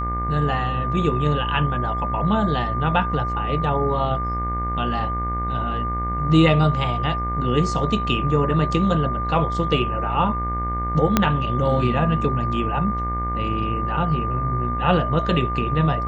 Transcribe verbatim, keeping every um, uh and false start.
Nên là ví dụ như là anh mà nộp học bổng á, là nó bắt là phải đâu ờ, gọi là ờ, đi ra ngân hàng á, gửi sổ tiết kiệm vô để mà chứng minh là mình có một số tiền nào đó, bốn năm ngàn đô gì đó, nói chung là nhiều lắm. Thì đó thì đó là mới có điều kiện để mà